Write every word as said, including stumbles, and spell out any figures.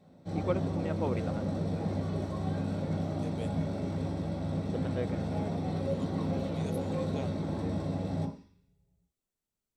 ¿Y cuál es tu comida favorita, man? Depende. ¿Depende de qué?